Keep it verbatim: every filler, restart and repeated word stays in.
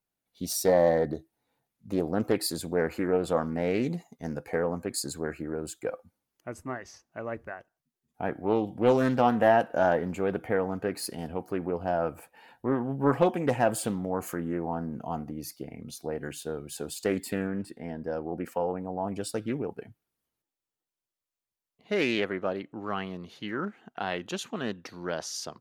He said, the Olympics is where heroes are made, and the Paralympics is where heroes go. That's nice. I like that. All right, we'll we'll end on that. Uh, enjoy the Paralympics, and hopefully we'll have we're we're hoping to have some more for you on on these games later. So so stay tuned, and uh, we'll be following along just like you will be. Hey everybody, Ryan here. I just want to address something.